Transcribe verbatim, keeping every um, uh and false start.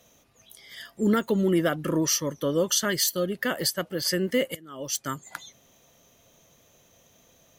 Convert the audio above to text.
Una comunidad ruso-ortodoxa histórica está presente en Aosta.